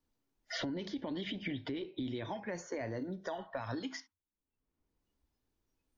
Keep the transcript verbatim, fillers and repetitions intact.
Son équipe en difficulté, il est remplacé à la mi-temps par l'ex-.